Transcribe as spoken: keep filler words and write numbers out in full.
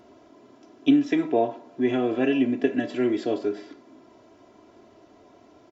In Singapore, we have very limited natural resources.